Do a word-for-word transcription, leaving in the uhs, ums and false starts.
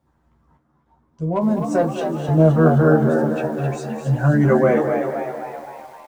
The woman said she never heard of such a person and hurried away.